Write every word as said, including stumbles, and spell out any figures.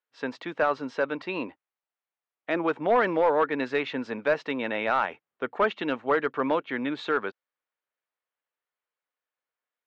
since two thousand seventeen. And with more and more organizations investing in A I, the question of where to promote your new service